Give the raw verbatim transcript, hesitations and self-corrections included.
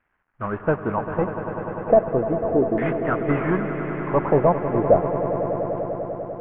Dans le sas de l'entrée, quatre vitraux de Lucien Péjules représentent les arts.